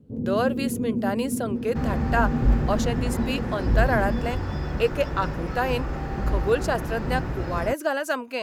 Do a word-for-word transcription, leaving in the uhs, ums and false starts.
दर वीस मिनटांनी संकेत धाडटा अशें दिसपी अंतराळांतले एके आकृतायेन खगोलशास्त्रज्ञांक वाडेच घाला सामकें.